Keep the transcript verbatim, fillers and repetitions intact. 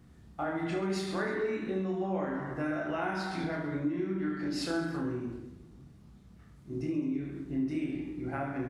I rejoice greatly in the Lord that at last you have renewed your concern for me. Indeed, you, indeed, you have been